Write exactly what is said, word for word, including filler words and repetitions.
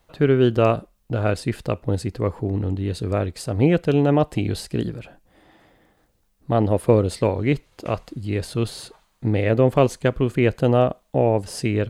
huruvida det här syftar på en situation under Jesu verksamhet eller när Matteus skriver. Man har föreslagit att Jesus med de falska profeterna avser